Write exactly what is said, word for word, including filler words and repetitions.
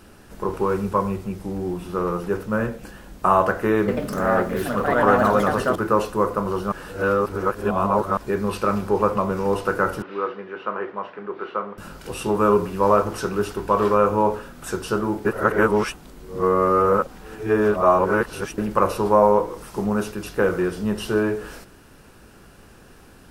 propojení pamětníků s, s dětmi. A taky, když jsme to projednali na zastupitelstvu, jak tam zazněl jednostranný pohled na minulost, tak já chci zdůraznit, že jsem hejtmanským dopisem oslovil bývalého předlistopadového předsedu Válek, který pracoval v komunistické věznici.